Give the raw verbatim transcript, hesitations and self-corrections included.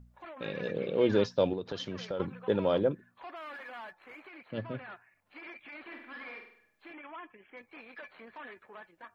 Ee, o yüzden İstanbul'a taşınmışlar benim ailem. Hı hı.